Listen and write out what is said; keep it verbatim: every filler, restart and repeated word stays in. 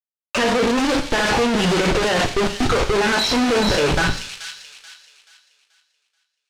Caserini sarà quindi direttore artistico della Machine Compresa.